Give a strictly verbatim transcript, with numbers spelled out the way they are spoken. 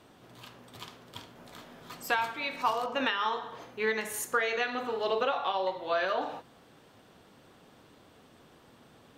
So after you've hollowed them out, you're gonna spray them with a little bit of olive oil.